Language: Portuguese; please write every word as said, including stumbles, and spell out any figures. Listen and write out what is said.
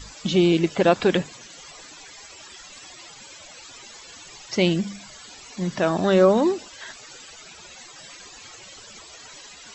De literatura. Sim. Então eu